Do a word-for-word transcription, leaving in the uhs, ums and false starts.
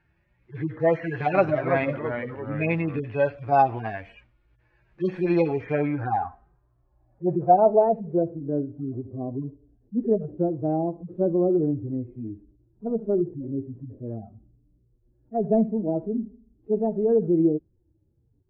If he crushes out of that range, you may need to adjust the valve lash. This video will show you how. With the valve lash adjustment doesn't solve the problem. You can have a stuck valve and several other engine issues. Have a service technician check that out. Alright, thanks for watching. Check out the other videos.